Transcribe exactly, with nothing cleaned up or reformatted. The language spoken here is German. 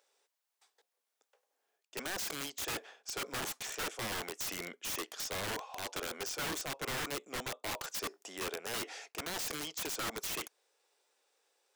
Gemäss Nietzsche sollte man auf keinen Fall mit seinem Schicksal hadern. Man soll es aber auch nicht nur akzeptieren. Nein, gemäss Nietzsche soll man das Schicksal